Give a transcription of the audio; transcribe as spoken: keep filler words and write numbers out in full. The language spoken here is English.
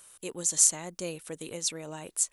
It was a sad day for the Israelites,